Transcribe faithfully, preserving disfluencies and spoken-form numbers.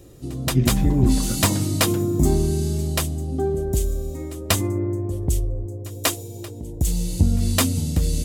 ilfilm punkt com.